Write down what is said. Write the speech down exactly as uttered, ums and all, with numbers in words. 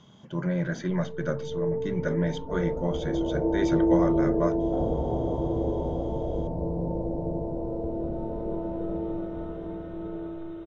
Turniire silmas pidades olema kindel mees põhikoosseisus, et teisel kohal läheb lahti.